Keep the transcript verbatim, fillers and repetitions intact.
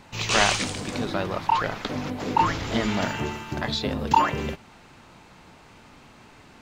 trap because I left trap in there. Actually, I like it.